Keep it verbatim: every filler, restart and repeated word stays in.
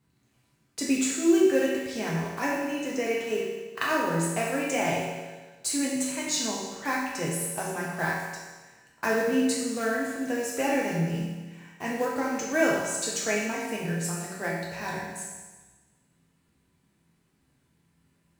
To be truly good at the piano, I would need to dedicate hours every day to intentional practice of my craft. I would need to learn from those better than me and work on drills to train my fingers on the correct patterns.